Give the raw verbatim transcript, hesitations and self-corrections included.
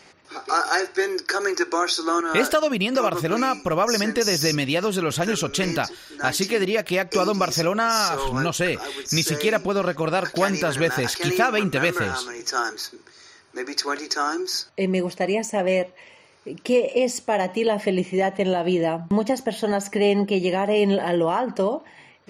He estado viniendo a Barcelona probablemente desde mediados de los años ochenta, así que diría que he actuado en Barcelona, no sé, ni siquiera puedo recordar cuántas veces, quizá veinte veces. Eh, me gustaría saber qué es para ti la felicidad en la vida. Muchas personas creen que llegar en, a lo alto